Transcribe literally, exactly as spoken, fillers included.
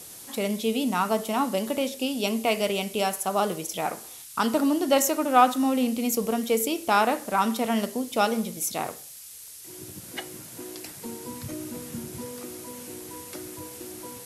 Chiranjeevi, Nagarjuna, వెంకటేష్కి young tiger NTR సవాలు విసిరారు. అంతకుముందు దర్శకుడు రాజమౌళి ఇంటిని శుభ్రం చేసి తారక్, రామ్ చరణ్లకు ఛాలెంజ్ విసిరారు.